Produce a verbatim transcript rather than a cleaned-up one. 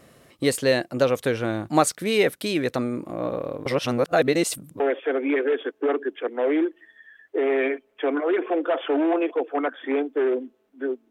Если даже в той же Москве, в Киеве, там, берись... Puede ser diez veces peor que Chernobyl. Eh, Chernobyl fue un caso único, fue un accidente de, de,